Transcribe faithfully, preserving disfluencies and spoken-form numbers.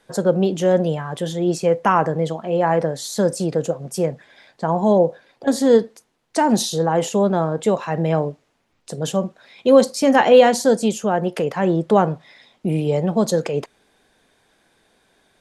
这个 Midjourney 啊，就是一些大的那种 A I 的设计的软件，然后但是暂时来说呢，就还没有怎么说，因为现在 A I 设计出来，你给它一段语言或者给